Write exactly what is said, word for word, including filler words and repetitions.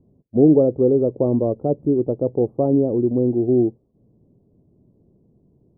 Mungu anatueleza kwamba wakati utakapofanya ulimwengu huu